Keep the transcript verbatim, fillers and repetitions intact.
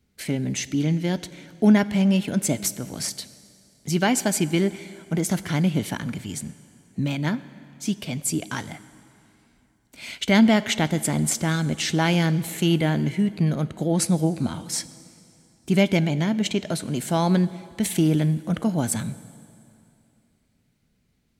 Filmen spielen wird, unabhängig und selbstbewusst. Sie weiß, was sie will und ist auf keine Hilfe angewiesen. Männer, sie kennt sie alle. Sternberg stattet seinen Star mit Schleiern, Federn, Hüten und großen Roben aus. Die Welt der Männer besteht aus Uniformen, Befehlen und Gehorsam.